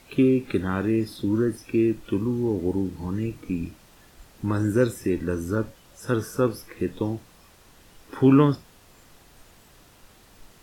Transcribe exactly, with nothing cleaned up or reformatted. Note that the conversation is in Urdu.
کے کنارے سورج کے طلوع و غروب ہونے کی منظر سے لذت، سرسبز کھیتوں، پھولوں